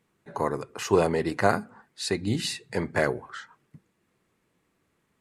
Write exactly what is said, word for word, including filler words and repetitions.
El rècord sud-americà segueix en peu.